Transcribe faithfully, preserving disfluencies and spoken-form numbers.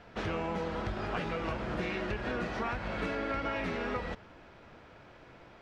I'm a lovely little tractor and I look